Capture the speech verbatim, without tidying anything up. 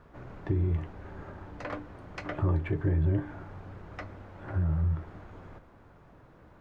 the electric razor. Um,